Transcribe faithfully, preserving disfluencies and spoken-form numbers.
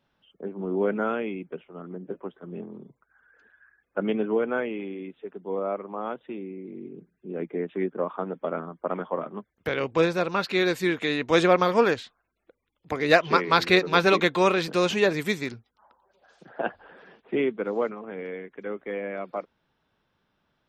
es muy buena y personalmente pues también también es buena y sé que puedo dar más y, y hay que seguir trabajando para, para mejorar, ¿no? Pero puedes dar más, quiere decir que puedes llevar más goles, porque ya sí, más que más de lo que corres y todo eso ya es difícil. Sí, pero bueno, eh, creo que aparte